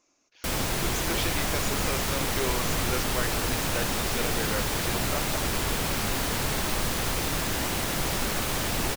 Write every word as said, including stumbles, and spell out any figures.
Por isso que eu cheguei com a sensação que os transportes da minha cidade não serão melhor, porque não tá fácil.